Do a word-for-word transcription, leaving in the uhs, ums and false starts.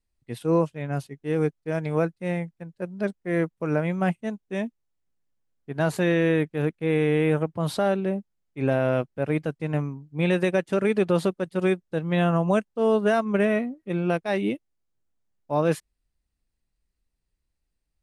que sufren, así que cuestión, igual tienen que entender que por la misma gente que nace, que, que es irresponsable, y las perritas tienen miles de cachorritos y todos esos cachorritos terminan o muertos de hambre en la calle, o a veces